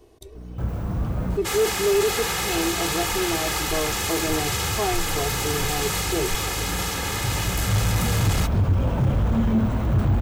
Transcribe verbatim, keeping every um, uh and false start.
The group later became a recognizable organized crime force in the United States.